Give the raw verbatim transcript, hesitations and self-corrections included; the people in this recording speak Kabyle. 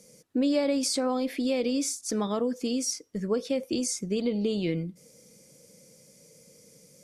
Mi ara yesɛu ifyar-is d tmeɣrut-is d wakat-is d ilelliyen.